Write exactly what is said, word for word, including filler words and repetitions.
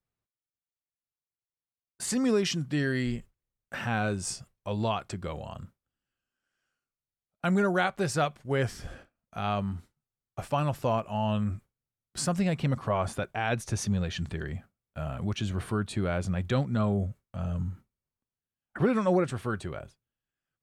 simulation theory has a lot to go on. I'm going to wrap this up with um, a final thought on something I came across that adds to simulation theory, uh, which is referred to as, and I don't know, um, I really don't know what it's referred to as,